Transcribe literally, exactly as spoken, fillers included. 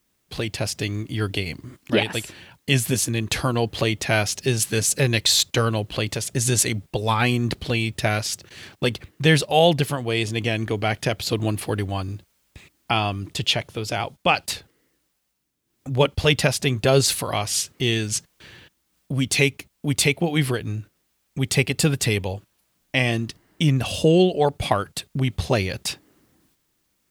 play testing your game, right? Yes. Like, is this an internal play test? Is this an external play test? Is this a blind play test? Like, there's all different ways. And again, go back to episode one forty-one um, to check those out. But what play testing does for us is we take we take what we've written, we take it to the table, and in whole or part, we play it.